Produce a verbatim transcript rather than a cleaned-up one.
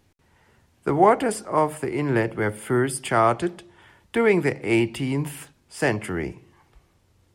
The waters of the inlet were first charted during the eighteenth century.